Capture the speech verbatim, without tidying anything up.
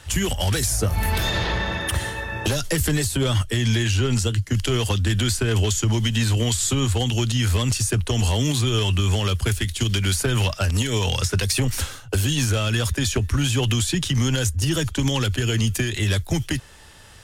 en baisse. La F N S E A et les jeunes agriculteurs des Deux-Sèvres se mobiliseront ce vendredi vingt-six septembre à onze heures devant la préfecture des Deux-Sèvres à Niort. Cette action vise à alerter sur plusieurs dossiers qui menacent directement la pérennité et la compétitivité